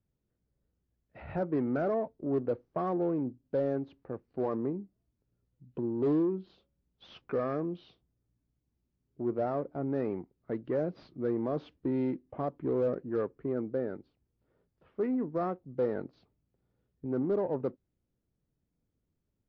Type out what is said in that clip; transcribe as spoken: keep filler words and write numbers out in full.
heavy metal with the following bands performing: Blues, Skirms, without a name. I guess they must be popular European bands. Three rock bands. In the middle of the